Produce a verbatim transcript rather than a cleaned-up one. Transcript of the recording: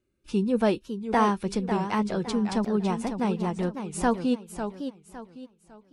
Khi như vậy, ta và Trần Bình An ở chung trong ngôi nhà rách này là được. Sau khi, sau khi, sau khi, sau khi